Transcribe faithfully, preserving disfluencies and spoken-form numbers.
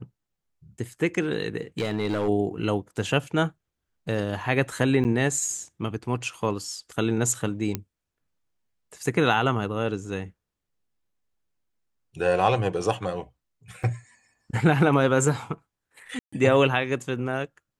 تفتكر يعني لو لو اكتشفنا آه، حاجة تخلي الناس ما بتموتش خالص، تخلي الناس خالدين، تفتكر العالم هيتغير ازاي؟ ده العالم هيبقى زحمه قوي. العالم هيبقى زي دي أول حاجة جت في دماغك؟